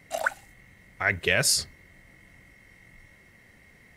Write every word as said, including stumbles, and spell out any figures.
I guess.